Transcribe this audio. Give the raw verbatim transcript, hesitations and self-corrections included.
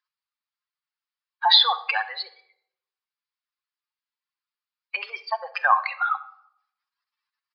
Persongalleri. Elisabeth Lagerman.